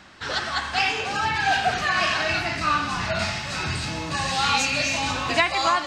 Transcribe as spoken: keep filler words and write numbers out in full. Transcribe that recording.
You got your gloves.